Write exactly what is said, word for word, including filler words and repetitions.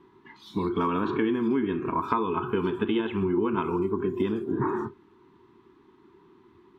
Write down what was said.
Porque la verdad es que viene muy bien trabajado, la geometría es muy buena, lo único que tiene